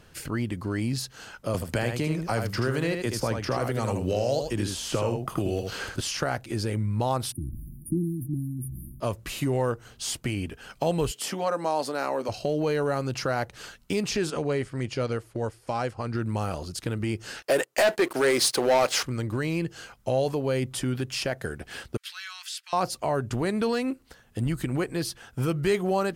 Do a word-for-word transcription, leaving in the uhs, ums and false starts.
three degrees of, of banking. banking. I've, I've driven it. It's, it's like, like driving, driving on a wall. It is so cool. This track is a monster of pure speed. Almost two hundred miles an hour the whole way around the track, inches away from each other for five hundred miles. It's going to be an epic race to watch from the green all the way to the checkered. The playoff spots are dwindling, and you can witness the big one at